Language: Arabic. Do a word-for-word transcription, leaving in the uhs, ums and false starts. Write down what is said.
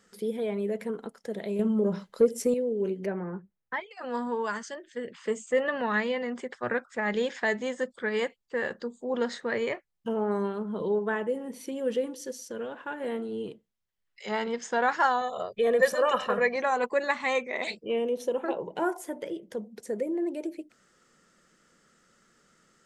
فيها يعني ده كان اكتر ايام مراهقتي والجامعة. ايوه، ما هو عشان في, في السن معين انتي اتفرجتي عليه، فدي ذكريات طفولة شوية. اه وبعدين سي وجيمس الصراحة يعني. يعني بصراحة يعني لازم بصراحة تتفرجي له على كل حاجة يعني. يعني بصراحة اه تصدقي طب تصدقي ان انا جالي فكرة